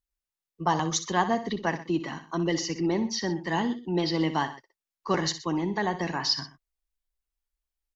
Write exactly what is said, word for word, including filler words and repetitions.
Balustrada tripartita amb el segment central més elevat, corresponent a la terrassa.